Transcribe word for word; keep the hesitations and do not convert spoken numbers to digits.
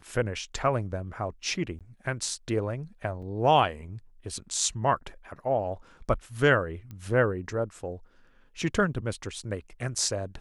finished telling them how cheating and stealing and lying isn't smart at all, but very, very dreadful, she turned to Mister Snake and said,